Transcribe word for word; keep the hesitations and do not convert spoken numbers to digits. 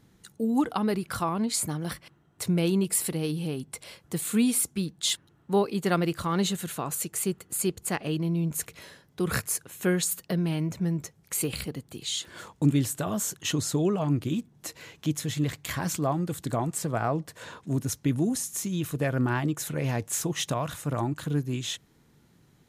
uramerikanisch, nämlich die Meinungsfreiheit, der Free Speech, wo in der amerikanischen Verfassung seit siebzehnhunderteinundneunzig durch das First Amendment gesichert ist. Und weil es das schon so lange gibt, gibt es wahrscheinlich kein Land auf der ganzen Welt, wo das Bewusstsein von dieser Meinungsfreiheit so stark verankert ist